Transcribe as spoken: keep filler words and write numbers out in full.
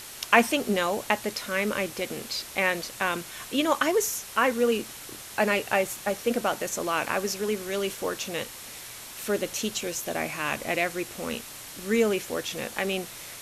I think no, at the time I didn't. And, um, you know, I was, I really, and I, I, I think about this a lot. I was really, really fortunate for the teachers that I had at every point. Really fortunate. I mean,